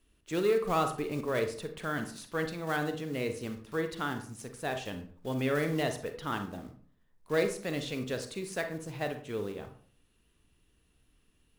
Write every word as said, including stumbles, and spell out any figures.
Julia Crosby and Grace took turns sprinting around the gymnasium three times in succession while Miriam Nesbitt timed them, Grace finishing just two seconds ahead of Julia.